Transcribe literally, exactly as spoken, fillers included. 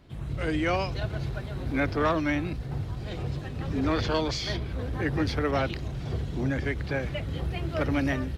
Jo, naturalment, no sols he conservat un efecte permanent,